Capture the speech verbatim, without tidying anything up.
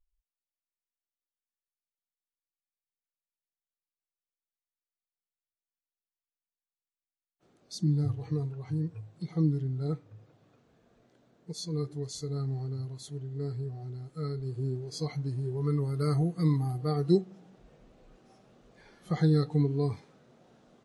Bismillah ar-Rahman ar-Rahim. Alhamdulillah. Wassalatu wassalamu ala rasulillahi wa ala alihi wa sahbihi wa man walahu amma ba'du. Fahayyakum Allah.